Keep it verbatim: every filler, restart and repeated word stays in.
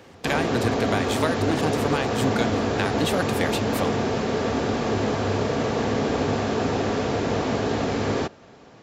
Draai natuurlijk erbij zwart en dan gaat hij voor mij zoeken naar de zwarte versie van